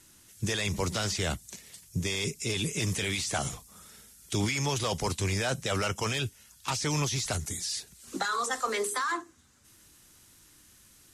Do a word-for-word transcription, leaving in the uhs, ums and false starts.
de la importancia del entrevistado. Tuvimos la oportunidad de hablar con él hace unos instantes. Vamos a comenzar.